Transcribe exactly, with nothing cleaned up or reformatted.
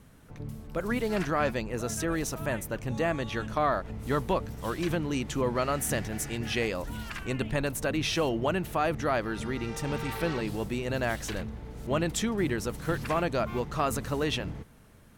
But reading and driving is a serious offense that can damage your car, your book, or even lead to a run-on sentence in jail. Independent studies show one in five drivers reading Timothy Finley will be in an accident. One in two readers of Kurt Vonnegut will cause a collision.